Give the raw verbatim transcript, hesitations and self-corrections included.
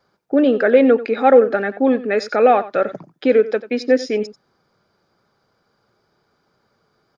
Kuningalennuki haruldane kuldne eskalaator, kirjutab Business Insider.